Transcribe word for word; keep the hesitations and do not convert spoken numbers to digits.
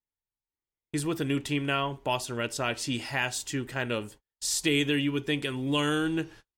he's with a new team now, Boston Red Sox. He has to kind of stay there, you would think, and learn